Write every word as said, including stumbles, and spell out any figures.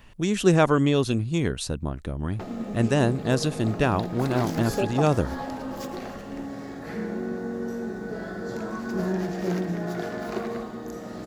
"We usually have our meals in here," said Montgomery, and then, as if in doubt, went out after the other.